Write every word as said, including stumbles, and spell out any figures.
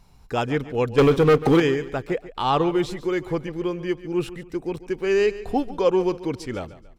কাজের পর্যালোচনা করে তাকে আরও বেশি করে ক্ষতিপূরণ দিয়ে পুরস্কৃত করতে পেরে খুব গর্ববোধ করছিলাম।